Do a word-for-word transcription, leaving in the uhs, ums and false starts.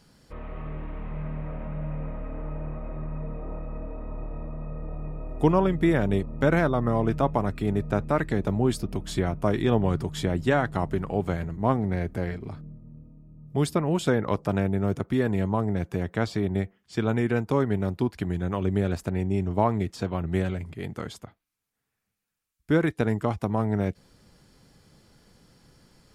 Kun olin pieni, perheellämme oli tapana kiinnittää tärkeitä muistutuksia tai ilmoituksia jääkaapin oveen magneeteilla. Muistan usein ottaneeni noita pieniä magneetteja käsiini, sillä niiden toiminnan tutkiminen oli mielestäni niin vangitsevan mielenkiintoista. Pyörittelin kahta magneettia.